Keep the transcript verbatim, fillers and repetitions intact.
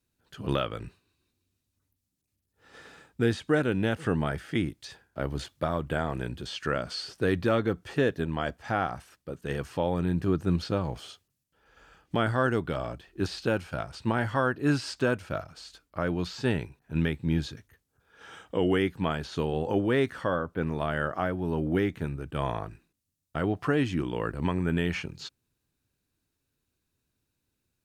to eleven. They spread a net for my feet. I was bowed down in distress. They dug a pit in my path, but they have fallen into it themselves. My heart, O God, is steadfast. My heart is steadfast. I will sing and make music. Awake, my soul. Awake, harp and lyre. I will awaken the dawn. I will praise you, Lord, among the nations.